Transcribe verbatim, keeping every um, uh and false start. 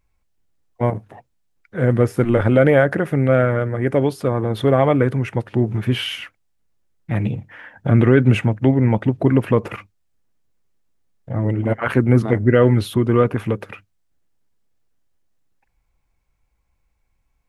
اه. آه، بس اللي خلاني اكرف ان لما جيت ابص على سوق العمل لقيته مش مطلوب، مفيش يعني. اندرويد مش مطلوب، المطلوب كله فلاتر، او اللي اخد نسبة كبيرة قوي من السوق دلوقتي فلاتر.